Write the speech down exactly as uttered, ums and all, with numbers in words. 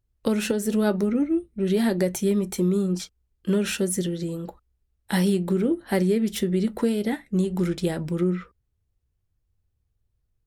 Orushozi rwa bururu ruri ahagati y'emiti mingi n'orushozi ruringwa. Ahaiguru hariyo ebicu birikwera n'iguru rya bururu.